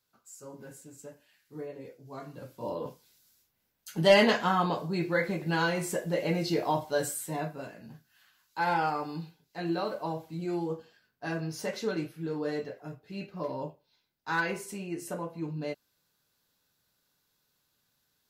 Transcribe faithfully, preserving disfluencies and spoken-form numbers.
So this is really wonderful. Then um, we recognize the energy of the seven. Um, a lot of you um, sexually fluid uh, people, I see some of you men